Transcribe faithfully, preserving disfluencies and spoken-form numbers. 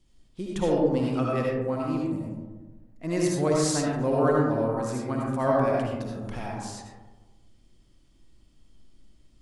He told me of it one evening, and his voice sank lower and lower as he went far back into the past.